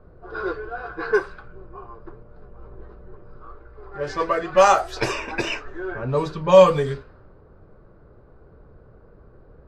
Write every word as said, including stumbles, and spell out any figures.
That's somebody bops. I know it's the bald nigga.